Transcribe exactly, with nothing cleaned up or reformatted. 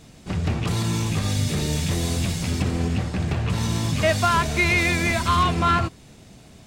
If I give you all my